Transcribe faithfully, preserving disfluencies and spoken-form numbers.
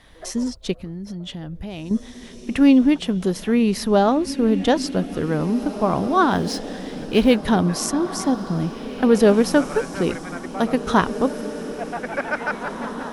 chickens, and champagne, between which of the three swells who had just left the room the quarrel was. It had come so suddenly, and was over so quickly, like a clap of